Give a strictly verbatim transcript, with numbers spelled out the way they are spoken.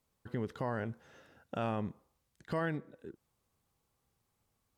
working with Karin. Um, Karin,